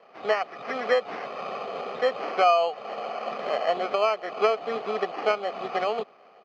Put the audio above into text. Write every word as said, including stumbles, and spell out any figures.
Now, to this, this though, and there's a lot of growth through even some that we can only